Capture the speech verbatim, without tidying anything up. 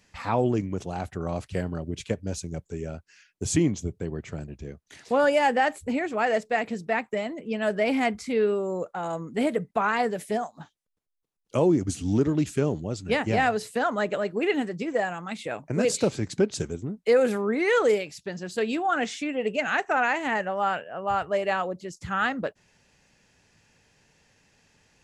howling with laughter off camera, which kept messing up the uh, the scenes that they were trying to do. Well, yeah, that's here's why that's bad, because back then, you know, they had to um, they had to buy the film. Oh, it was literally film, wasn't it? Yeah, yeah, yeah, it was film. Like, like we didn't have to do that on my show. And that Which, stuff's expensive, isn't it? It was really expensive. So you want to shoot it again. I thought I had a lot, a lot laid out with just time, but